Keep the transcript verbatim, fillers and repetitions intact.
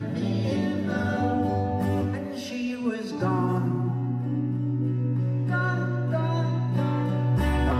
And she was gone, gone, gone, gone. A